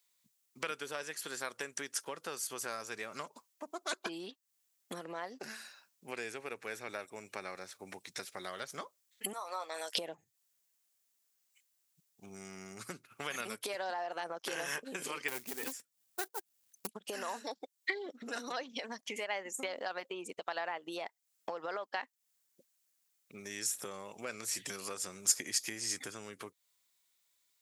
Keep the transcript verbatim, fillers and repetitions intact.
Pero tú sabes expresarte en tweets cortos, o sea, sería, ¿no? Sí, normal. Por eso, pero puedes hablar con palabras, con poquitas palabras, ¿no? No, no, no, no quiero. Mm, bueno, no, no quiero, la verdad, no quiero. ¿Es porque no quieres? ¿Por qué no? No, yo no quisiera decir solamente diecisiete palabras al día. Me vuelvo loca. Listo. Bueno, sí tienes razón. Es que, es que diecisiete son muy pocos.